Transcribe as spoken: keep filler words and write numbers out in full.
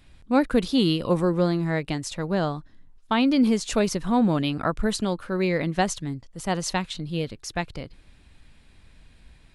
Nor could he, overruling her against her will, find in his choice of homeowning or personal career investment the satisfaction he had expected.